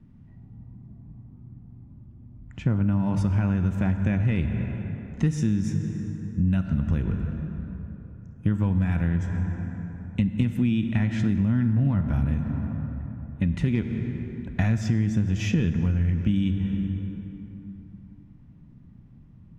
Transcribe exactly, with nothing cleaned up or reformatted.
Trevor Noah also highlighted the fact that, hey, this is nothing to play with. Your vote matters. And if we actually learn more about it and took it as serious as it should, whether it be